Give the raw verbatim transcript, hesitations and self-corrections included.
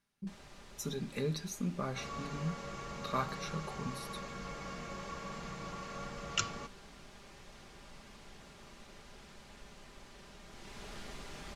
Zu den ältesten Beispielen thrakischer Kunst.